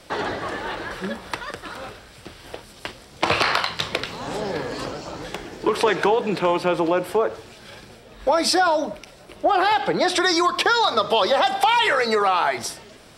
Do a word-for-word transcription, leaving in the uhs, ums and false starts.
Looks like Golden Toes has a lead foot. Why so? What happened? Yesterday you were killing the ball. You had fire in your eyes.